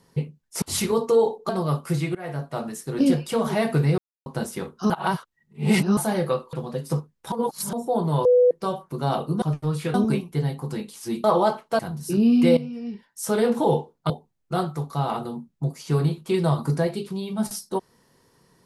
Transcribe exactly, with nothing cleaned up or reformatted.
え、そう仕事がのがくじぐらいだったんですけど、じゃあえ、今日早く寝ようと思ったんですよ。は、あ、え、早朝早くと思って、ちょっとパソコンの方のセットアップがうまく調子がうまくいっお、てないことに気づいて、あ終わったんです。で、ええ、それを、あのなんとか、あの、目標にっていうのは具体的に言いますと、